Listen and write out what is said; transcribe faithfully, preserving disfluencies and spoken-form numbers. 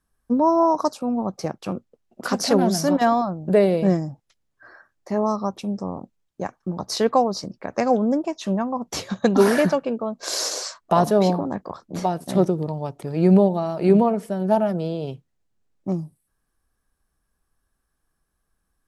유머가 좋은 것 같아요. 좀 같이 실천하는 거. 웃으면, 네. 네, 대화가 좀 더, 야, 뭔가 즐거워지니까. 내가 웃는 게 중요한 것 같아요. 논리적인 건, 어, 맞아. 피곤할 것 같아. 맞아. 네, 저도 그런 것 같아요. 유머가, 음, 유머를 쓰는 사람이 음.